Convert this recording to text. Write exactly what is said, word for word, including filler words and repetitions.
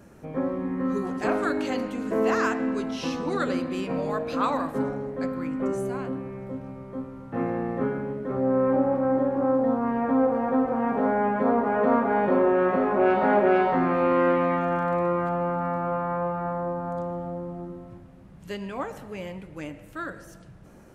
Whoever can do that would surely be more powerful, agreed the sun. The north wind went first.